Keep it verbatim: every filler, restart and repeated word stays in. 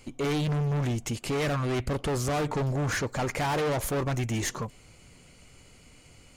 e i nummuliti, che erano dei protozoi con guscio calcareo a forma di disco.